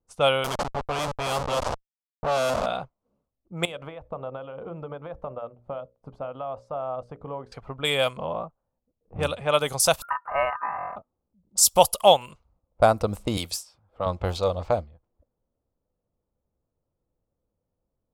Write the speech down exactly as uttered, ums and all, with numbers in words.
Så där du liksom hoppar in i andras eh, medvetanden eller undermedvetanden för att typ så här, lösa psykologiska problem och hela, hela det konceptet. Spot on. Phantom Thieves från Persona fem.